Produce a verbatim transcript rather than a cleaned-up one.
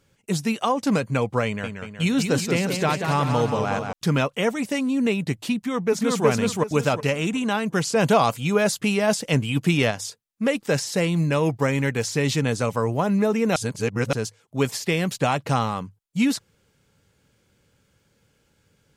is the ultimate no-brainer. Use the Stamps dot com mobile app to mail everything you need to keep your business running with up to eighty-nine percent off U S P S and U P S. Make the same no-brainer decision as over one million businesses with Stamps dot com. Use